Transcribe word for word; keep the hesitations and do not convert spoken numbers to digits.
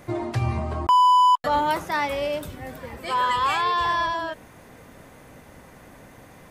बहुत सारे